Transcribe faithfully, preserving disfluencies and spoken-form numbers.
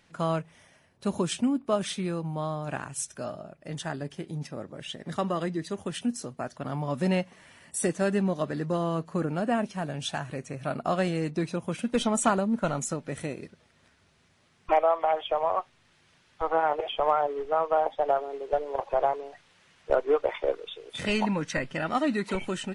کار تو خوشنود باشی و ما رستگار. انشالله که اینطور باشه. میخوام با آقای دکتر خوشنود صحبت کنم، معاون ستاد مقابله با کرونا در کلان شهر تهران. آقای دکتر خوشنود به شما سلام میکنم، صبح بخیر. سلام بر شما و همه شما عزیزان و شنوندگان محترم رادیو بخیر باشید. خیلی متشکرم. آقای دکتر خوشنود،